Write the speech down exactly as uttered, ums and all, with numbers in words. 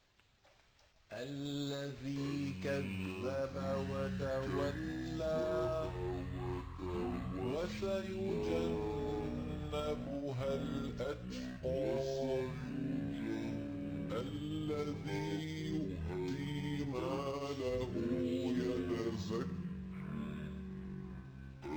الذي كذب وتولى وسيجنبها الأتقى الذي يؤتي ماله يتزكى